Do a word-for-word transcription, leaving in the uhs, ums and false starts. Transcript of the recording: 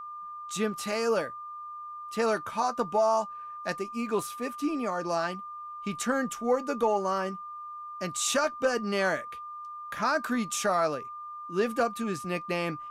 Jim Taylor. Taylor caught the ball at the Eagles' fifteen-yard line. He turned toward the goal line, and Chuck Bednarik, Concrete Charlie, lived up to his nickname